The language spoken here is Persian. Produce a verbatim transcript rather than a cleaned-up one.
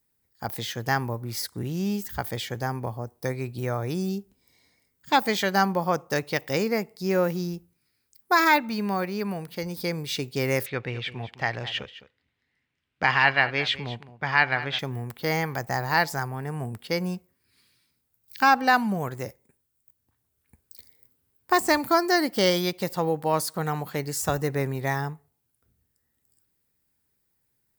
خفه شدم با بیسکویت، خفه شدم با هات‌داگ گیاهی، خفه شدم با هات‌داگ غیر گیاهی و هر بیماری ممکنی که میشه گرفت یا بهش مبتلا شد. به هر روش مم... به هر روش ممکن و در هر زمان ممکنی قبلا مرده. پس امکان داره که یک کتابو باز کنم و خیلی ساده بمیرم؟